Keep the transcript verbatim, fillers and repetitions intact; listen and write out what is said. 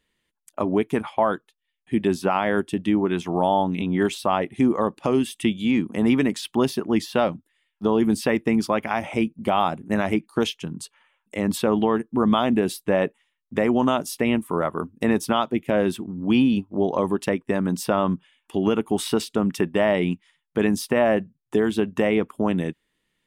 a wicked heart who desire to do what is wrong in your sight, who are opposed to you, and even explicitly so. They'll even say things like, I hate God and I hate Christians. And so, Lord, remind us that they will not stand forever. And it's not because we will overtake them in some political system today, but instead there's a day appointed